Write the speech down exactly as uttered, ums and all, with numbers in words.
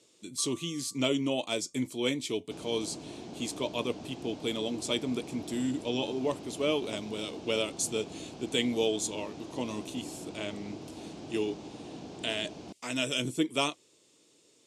so he's now not as influential because he's got other people playing alongside him that can do a lot of the work as well. Um, whether whether it's the the Dingwalls or Conor O'Keefe, um, you know, uh, and I and I think that